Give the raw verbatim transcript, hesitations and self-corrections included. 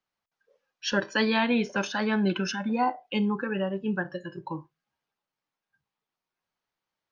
Sortzaileari zor zaion diru saria ez nuke berarekin partekatuko.